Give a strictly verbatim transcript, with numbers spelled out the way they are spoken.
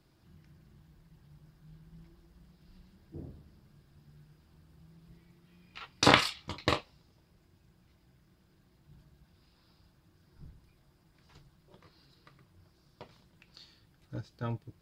Asta un